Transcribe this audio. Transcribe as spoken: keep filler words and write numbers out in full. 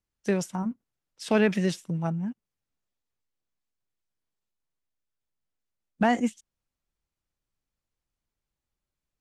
diyorsan sorabilirsin bana. Ben is-